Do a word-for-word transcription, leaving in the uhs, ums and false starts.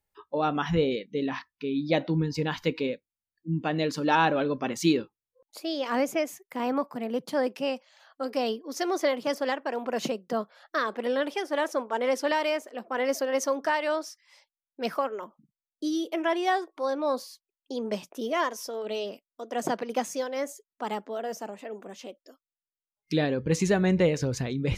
o además de, de las que ya tú mencionaste, que un panel solar o algo parecido. Sí, a veces caemos con el hecho de que, ok, usemos energía solar para un proyecto. Ah, pero la energía solar son paneles solares, los paneles solares son caros, mejor no. Y en realidad podemos investigar sobre otras aplicaciones para poder desarrollar un proyecto. Claro, precisamente eso, o sea,